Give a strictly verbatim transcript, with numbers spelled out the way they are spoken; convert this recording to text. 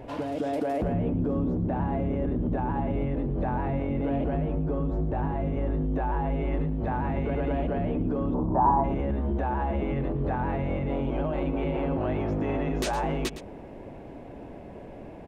Brain goes dying, dying, dying. Brain goes dying, dying, dying. Brain goes dying, dying, dying. And you ain't getting wasted inside.